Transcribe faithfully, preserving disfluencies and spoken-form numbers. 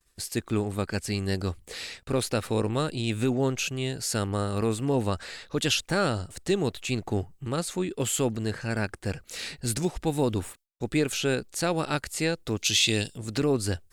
z cyklu wakacyjnego. Prosta forma i wyłącznie sama rozmowa, chociaż ta w tym odcinku ma swój osobny charakter. Z dwóch powodów. Po pierwsze, cała akcja toczy się w drodze.